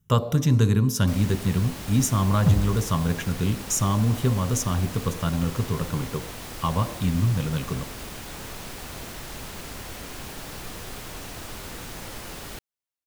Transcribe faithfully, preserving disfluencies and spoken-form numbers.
തത്വചിന്തകരും സംഗീതജ്ഞരും ഈ സാമ്രാജ്യങ്ങളുടെ സംരക്ഷണത്തിൽ സാമൂഹ്യ മത സാഹിത്യ പ്രസ്ഥാനങ്ങൾക്ക് തുടക്കമിട്ടു. അവ ഇന്നും നിലനിൽക്കുന്നു.